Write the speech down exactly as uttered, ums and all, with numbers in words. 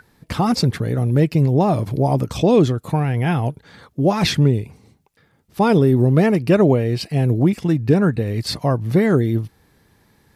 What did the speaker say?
Concentrate on making love while the clothes are crying out, "Wash me." Finally, romantic getaways and weekly dinner dates are very